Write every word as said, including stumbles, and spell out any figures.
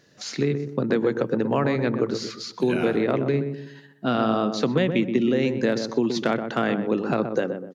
sleep when they wake up in the morning and go to school yeah. very early. Uh, so maybe delaying their school start time will help them.